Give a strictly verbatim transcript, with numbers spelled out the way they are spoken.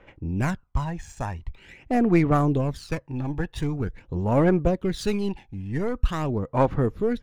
Not by Sight. And we round off set number two with Lauren Becker singing Your Power of her first